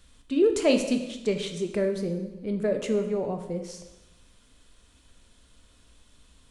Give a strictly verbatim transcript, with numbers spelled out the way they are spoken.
Do you taste each dish as it goes in, in virtue of your office?